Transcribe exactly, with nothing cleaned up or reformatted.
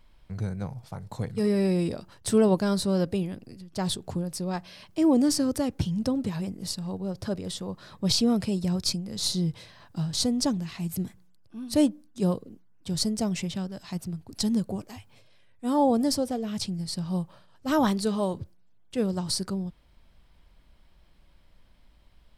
可能那种反馈吗？有有有有有，除了我刚刚说的病人家属哭了之外，哎，我那时候在屏东表演的时候，我有特别说，我希望可以邀请的是呃身障的孩子们，嗯、所以有有身障学校的孩子们真的过来。然后我那时候在拉琴的时候，拉完之后，就有老师跟我。